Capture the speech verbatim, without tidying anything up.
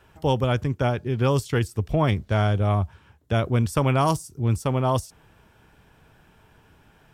But I think that it illustrates the point that uh, that when someone else, when someone else